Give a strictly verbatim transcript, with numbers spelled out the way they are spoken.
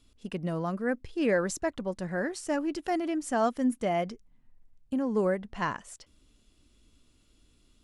He could no longer appear respectable to her, so he defended himself instead in a lurid past.